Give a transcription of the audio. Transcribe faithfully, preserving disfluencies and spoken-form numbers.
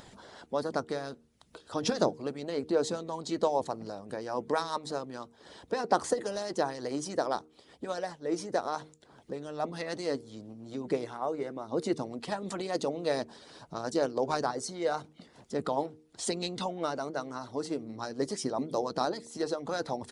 莫扎特嘅 concerto 裏邊咧，亦都有相當之多嘅份量嘅，有 Brahms 咁樣。比較特色嘅咧就係李斯特啦，因為咧李斯特啊，令我諗起一啲嘅炫耀技巧嘢嘛，好似同 Kempf 呢一種嘅啊，即係老派大師啊，即係講聲音通啊等等嚇，好似唔係你即時諗到啊，但係咧事實上佢係同